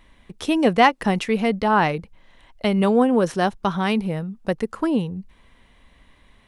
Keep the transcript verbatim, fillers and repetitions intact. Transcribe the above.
The king of that country had died, and no one was left behind him but the queen.